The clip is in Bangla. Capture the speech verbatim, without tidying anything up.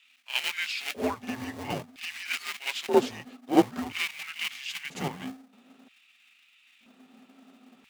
আমাদের সকল টিভিগুলো টিভি দেখার পাশাপাশি কম্পিউটার মনিটর হিসেবে চলবে।